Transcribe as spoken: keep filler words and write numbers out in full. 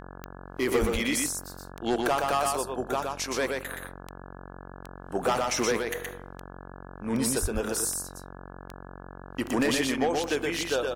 Евангелист Лука казва богат човек. Богат човек, но нисък на ръст. И понеже не може да вижда